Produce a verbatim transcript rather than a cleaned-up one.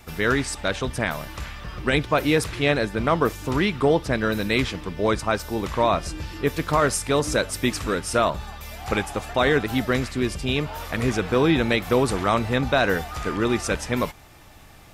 a very special talent. Ranked by E S P N as the number three goaltender in the nation for boys high school lacrosse, Iftikhar's skill set speaks for itself. But it's the fire that he brings to his team and his ability to make those around him better that really sets him apart.